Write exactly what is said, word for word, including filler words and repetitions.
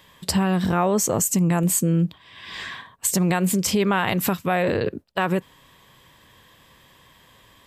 total raus aus den ganzen, aus dem ganzen Thema, einfach weil da wird